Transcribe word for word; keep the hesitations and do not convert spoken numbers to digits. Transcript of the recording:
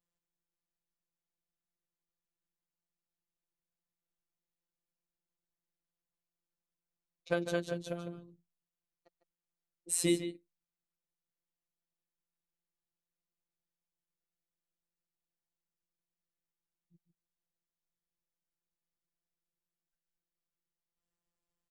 Chan, chan, chan, chan. Sí,